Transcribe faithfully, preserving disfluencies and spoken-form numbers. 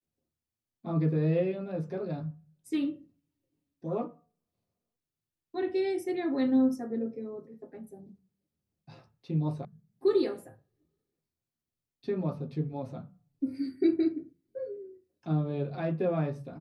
Aunque te dé una descarga. Sí, ¿Por? porque sería bueno saber lo que otro está pensando. Chismosa. Curiosa. Chismosa, chismosa. A ver, ahí te va esta.